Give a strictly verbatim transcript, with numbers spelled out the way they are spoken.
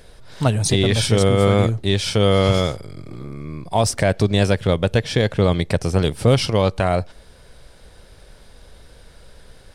Nagyon szépen és, és ö, azt kell tudni ezekről a betegségekről, amiket az előbb felsoroltál,